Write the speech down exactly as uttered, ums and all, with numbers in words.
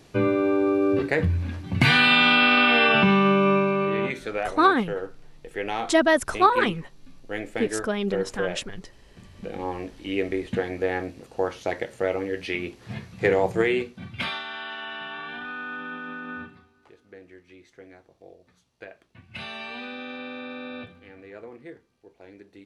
Okay. You're used to that Klein. One, I'm sure. If you're not, Jabez Klein! Ring finger, he exclaimed in astonishment. Fret. On E and B string, then, of course, second fret on your G. Hit all three. Just bend your G string up a whole step. And the other one here, we're playing the D.